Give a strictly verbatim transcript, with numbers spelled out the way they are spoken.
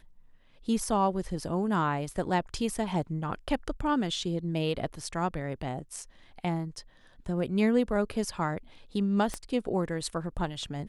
He saw with his own eyes that Laptitza had not kept the promise she had made at the strawberry beds, and, though it nearly broke his heart, he must give orders for her punishment,